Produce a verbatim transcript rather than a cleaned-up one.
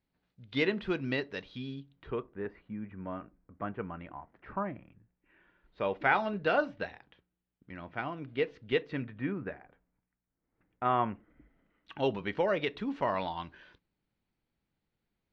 get him to admit that he took this huge mon- bunch of money off the train. So Fallon does that. You know, Fallon gets gets him to do that. Um, oh, but before I get too far along,